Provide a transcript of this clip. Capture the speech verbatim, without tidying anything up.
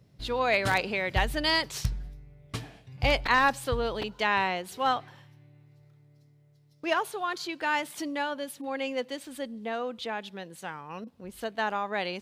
joy right here, doesn't it? It absolutely does. Well, we also want you guys to know this morning that this is a no judgment zone. We said that already,